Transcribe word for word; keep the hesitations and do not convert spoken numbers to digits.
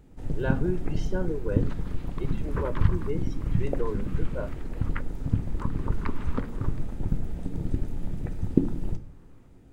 La rue Lucien-Leuwen est une voie privée située dans le de Paris.